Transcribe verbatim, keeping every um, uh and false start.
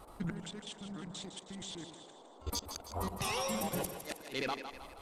six hundred sixty-six.